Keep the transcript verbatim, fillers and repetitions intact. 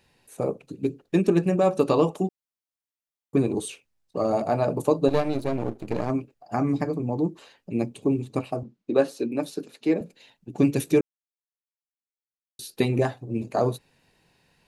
فانتوا الاتنين بقى بتتلاقوا بين الأسرة. فأنا بفضل يعني زي ما قلت كده، أهم أهم حاجة في الموضوع إنك تكون مختار حد بس بنفس تفكيرك، يكون تفكيره تنجح وإنك عاوز